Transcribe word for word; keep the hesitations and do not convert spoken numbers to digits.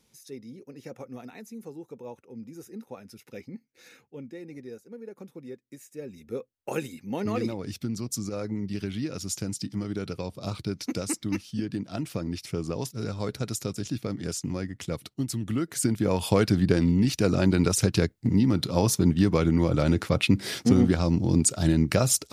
ist J D und ich habe heute nur einen einzigen Versuch gebraucht, um dieses Intro einzusprechen. Und derjenige, der das immer wieder kontrolliert, ist der liebe Olli. Moin Olli. Genau, ich bin sozusagen die Regieassistenz, die immer wieder darauf achtet, dass du hier den Anfang nicht versaust. Also heute hat es tatsächlich beim ersten Mal geklappt. Und zum Glück sind wir auch heute wieder nicht allein, denn das hält ja niemand aus, wenn wir beide nur alleine quatschen, sondern mhm. wir haben uns einen Gast